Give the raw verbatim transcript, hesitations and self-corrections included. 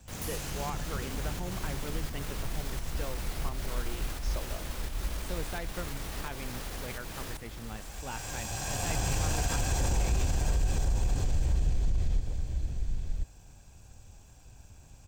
that brought her into the home, I really think that the home is still Tom Doherty solo. So aside from having like our conversation last, last night, aside from having